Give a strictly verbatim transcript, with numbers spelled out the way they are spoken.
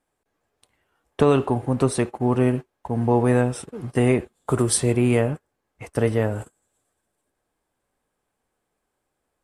Todo el conjunto se cubre con bóvedas de crucería estrellada.